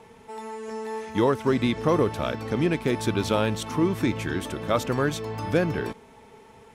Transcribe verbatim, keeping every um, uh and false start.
Your three D prototype communicates the design's true features to customers, vendors,